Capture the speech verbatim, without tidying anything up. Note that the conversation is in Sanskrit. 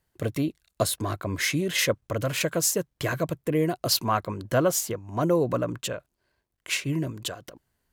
प्रति अस्माकं शीर्षप्रदर्शकस्य त्यागपत्रेण अस्माकं दलस्य मनोबलं च क्षीणं जातम्।